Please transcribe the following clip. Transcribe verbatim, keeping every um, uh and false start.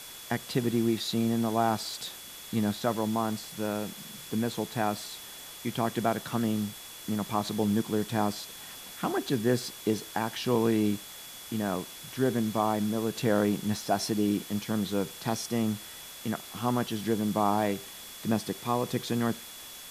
activity we've seen in the last, you know, several months, the the missile tests. You talked about a coming, you know, possible nuclear test. How much of this is actually, you know, driven by military necessity in terms of testing? You know, how much is driven by domestic politics in North